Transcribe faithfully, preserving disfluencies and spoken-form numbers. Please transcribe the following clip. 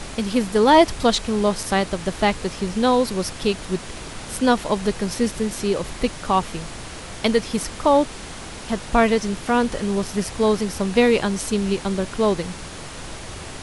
In his delight, Plushkin lost sight of the fact that his nose was caked with snuff of the consistency of thick coffee, and that his coat had parted in front and was disclosing some very unseemly underclothing.